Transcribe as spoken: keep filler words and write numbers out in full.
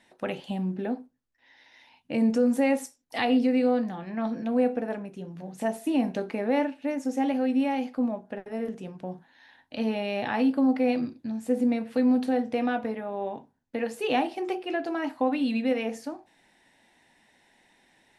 por ejemplo. Entonces, ahí yo digo, no, no, no voy a perder mi tiempo. O sea, siento que ver redes sociales hoy día es como perder el tiempo. Eh, ahí como que, no sé si me fui mucho del tema, pero, pero sí, hay gente que lo toma de hobby y vive de eso.